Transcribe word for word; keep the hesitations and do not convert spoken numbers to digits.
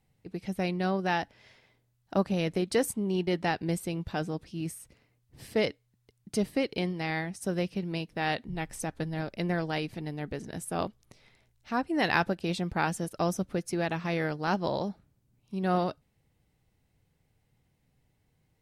because I know that, okay, they just needed that missing puzzle piece fit to fit in there so they could make that next step in their, in their life and in their business. So having that application process also puts you at a higher level. You know,